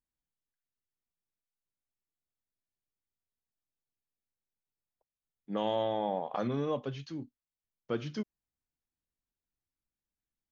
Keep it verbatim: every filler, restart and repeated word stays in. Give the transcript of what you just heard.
Non, ah non, non, non, pas du tout. Pas du tout.